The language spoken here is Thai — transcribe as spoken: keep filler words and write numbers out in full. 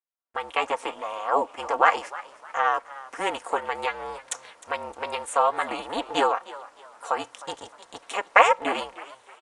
มันใกล้จะเสร็จแล้วเพียงแต่ว่าไอ้เพื่อนอีกคนมันยังมันมันยังซ้อมมันเหลืออีกนิดเดียวอ่ะขออีกอีกอีกแค่แป๊บเดียวเอง